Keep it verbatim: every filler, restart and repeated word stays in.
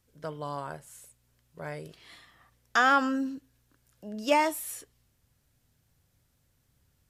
the loss, right? Um, yes.